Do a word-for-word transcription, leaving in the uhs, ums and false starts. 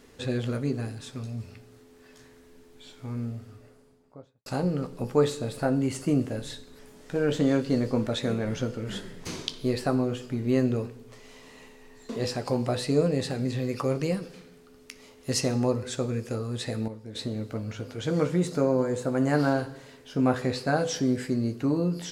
Esa es la vida, son, son cosas tan opuestas, tan distintas, pero el Señor tiene compasión de nosotros y estamos viviendo esa compasión, esa misericordia, ese amor, sobre todo ese amor del Señor por nosotros. Hemos visto esta mañana su majestad, su infinitud,